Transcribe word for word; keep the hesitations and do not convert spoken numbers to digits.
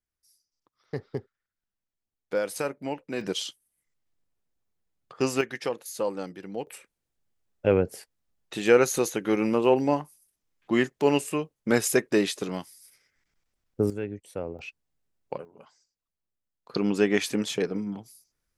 Berserk mod nedir? Hız ve güç artışı sağlayan bir mod. Evet. Ticaret sırasında görünmez olma. Guild bonusu. Meslek değiştirme. Hız ve güç sağlar. Vay be. Kırmızıya geçtiğimiz şey değil mi bu?